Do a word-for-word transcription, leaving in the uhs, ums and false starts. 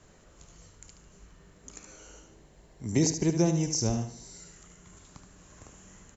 бесприданица